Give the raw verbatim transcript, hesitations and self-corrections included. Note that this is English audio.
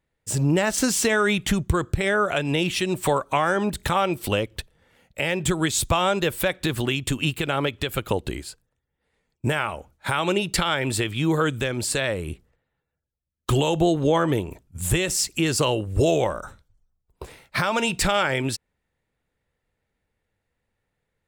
It's necessary to prepare a nation for armed conflict and to respond effectively to economic difficulties. Now, how many times have you heard them say, global warming, this is a war? How many times